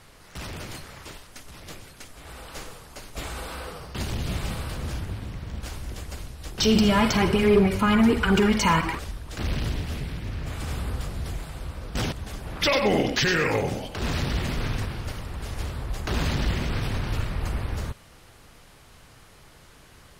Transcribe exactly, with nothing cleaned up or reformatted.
J D I Tiberium Refinery under attack. Double kill!